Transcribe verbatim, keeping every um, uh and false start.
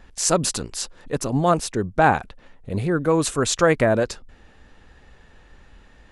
Substance. It's a monster bat, and here goes for a strike at it.